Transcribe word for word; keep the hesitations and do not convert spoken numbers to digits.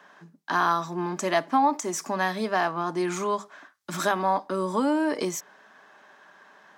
à remonter la pente ? Est-ce qu'on arrive à avoir des jours vraiment heureux ? Est-ce...